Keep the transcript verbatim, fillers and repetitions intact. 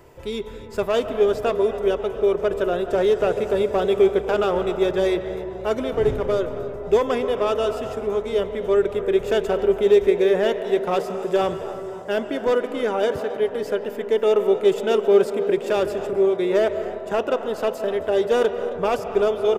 कि सफाई की व्यवस्था बहुत व्यापक तौर पर चलानी चाहिए ताकि कहीं पानी को इकट्ठा ना होने दिया जाए। अगली बड़ी खबर, दो महीने बाद आज से शुरू होगी एमपी बोर्ड की परीक्षा, छात्रों के लिए किए गए हैं ये खास इंतजाम। एमपी बोर्ड की हायर सेकेंडरी सर्टिफिकेट और वोकेशनल कोर्स की परीक्षा आज से शुरू हो गई है। छात्र अपने साथ सैनिटाइजर, मास्क, ग्लव्स और